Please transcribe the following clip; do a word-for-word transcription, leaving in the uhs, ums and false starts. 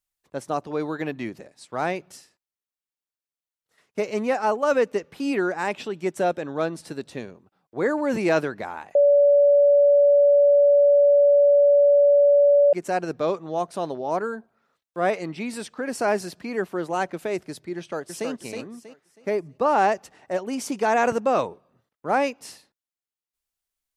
That's not the way we're going to do this, right? Okay, and yet I love it that Peter actually gets up and runs to the tomb. Where were the other guys? Gets out of the boat and walks on the water, right? And Jesus criticizes Peter for his lack of faith because Peter starts sinking. Okay, but at least he got out of the boat, right?